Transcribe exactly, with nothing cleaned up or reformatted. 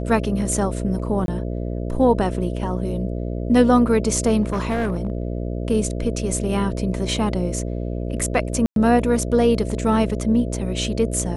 dragging herself from the corner. Poor Beverly Calhoun, no longer a disdainful heroine, gazed piteously out into the shadows, expecting the murderous blade of the driver to meet her as she did so.